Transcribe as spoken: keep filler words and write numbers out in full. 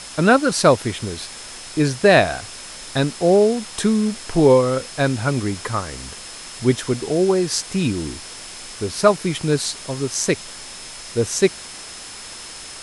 Another selfishness is there, an all too poor and hungry kind, which would always steal, the selfishness of the sick, the sick